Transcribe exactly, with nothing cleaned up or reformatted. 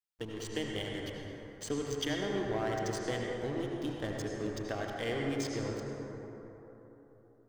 When you spin damage, so it's generally wise to spin only defensively to dodge AoE skills